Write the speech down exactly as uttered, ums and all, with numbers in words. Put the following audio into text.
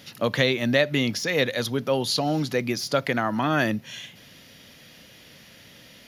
Okay, and that being said, as with those songs that get stuck in our mind,